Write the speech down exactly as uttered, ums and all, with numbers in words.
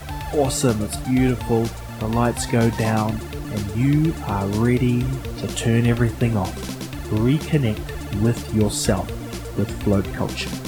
awesome, it's beautiful, the lights go down, and you are ready to turn everything off. Reconnect with yourself with Float Culture.